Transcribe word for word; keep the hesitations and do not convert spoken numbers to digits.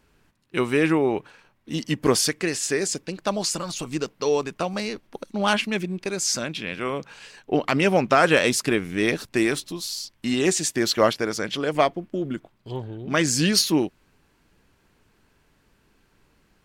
Eu vejo... E, e pra você crescer, você tem que estar tá mostrando a sua vida toda e tal, mas pô, eu não acho minha vida interessante, gente. Eu, a minha vontade é escrever textos e esses textos que eu acho interessante levar pro público. Uhum. Mas isso...